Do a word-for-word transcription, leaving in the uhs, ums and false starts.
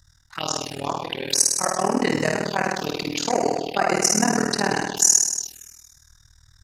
Housing cooperatives are owned and democratically controlled by its member tenants.